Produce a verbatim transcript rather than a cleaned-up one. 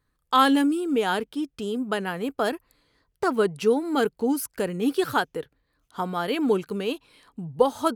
عالمی معیار کی ٹیم بنانے پر توجہ مرکوز کرنے کی خاطر ہمارے ملک میں بہت